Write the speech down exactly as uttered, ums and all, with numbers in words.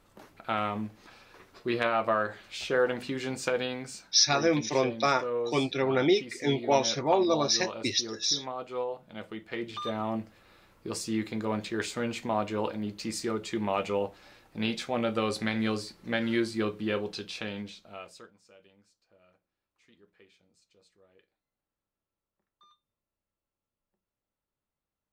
Um, we have our shared infusion settings. S'ha d'enfrontar contra un amic en qualsevol de les set pistes. And if we page down, you'll see you can go into your syringe module and E T C O two module. In each one of those menus, menus you'll be able to change uh, certain settings to treat your patients just right.